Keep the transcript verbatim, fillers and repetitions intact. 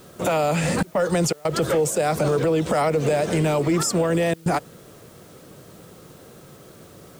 Uh, departments are up to full staff, and we're really proud of that. You know, we've sworn in